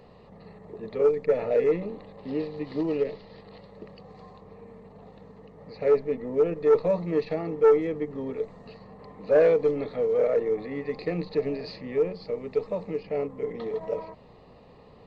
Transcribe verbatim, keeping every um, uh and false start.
Die Dolke Hai ist die Gule. Das heißt Begule, der Chochme scheint bei ihr Begule. Wer dem Nechavrayo, sie die kennste von des Vieres, aber der Chochme scheint bei ihr.